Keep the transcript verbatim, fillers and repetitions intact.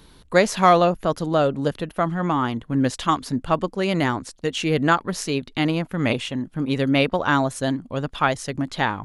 Grace Harlow felt a load lifted from her mind when Miz Thompson publicly announced that she had not received any information from either Mabel Allison or the Pi Sigma Tau.